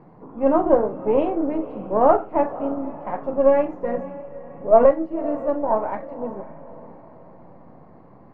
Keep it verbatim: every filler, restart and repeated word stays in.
you know, the way in which work has been categorized as volunteerism or activism.